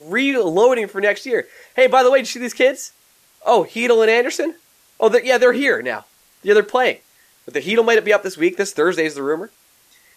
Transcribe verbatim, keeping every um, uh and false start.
reloading for next year. Hey, by the way, did you see these kids? Oh, Heedle and Anderson? Oh, they're, yeah, they're here now. Yeah, they're playing. But the Heedle might be up this week. This Thursday is the rumor.